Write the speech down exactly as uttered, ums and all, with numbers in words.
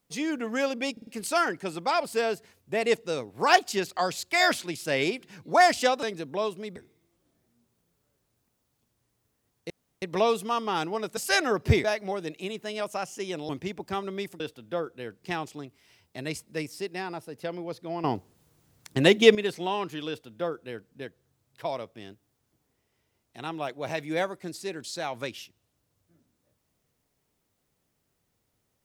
you to really be concerned, because the Bible says that if the righteous are scarcely saved, where shall the things that blows me? It, it blows my mind. When the sinner appears, back more than anything else I see, and when people come to me for just a dirt, they're counseling, and they they sit down, and I say, tell me what's going on. And they give me this laundry list of dirt they're they're caught up in. And I'm like, well, have you ever considered salvation?